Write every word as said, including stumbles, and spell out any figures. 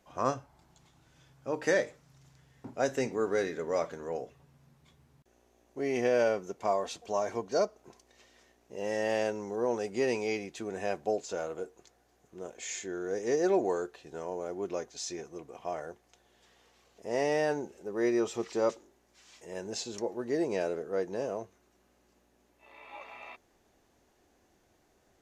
Huh? Okay. I think we're ready to rock and roll. We have the power supply hooked up, and we're only getting eighty-two and a half volts out of it. I'm not sure. It'll work, you know. I would like to see it a little bit higher. And the radio's hooked up, and this is what we're getting out of it right now.